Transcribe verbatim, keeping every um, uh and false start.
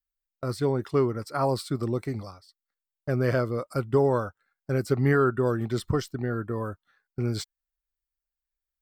That's the only clue, and it's Alice Through the Looking Glass. And they have a, a door, and it's a mirror door, and you just push the mirror door, and then just